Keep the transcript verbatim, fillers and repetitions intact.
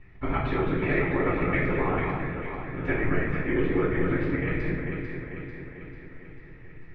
Perhaps it was a cave where nothing made a line. At any rate, he was worth investigating.